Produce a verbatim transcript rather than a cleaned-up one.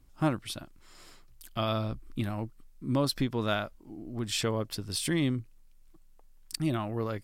one hundred percent. Uh, you know, most people that would show up to the stream, you know, were like,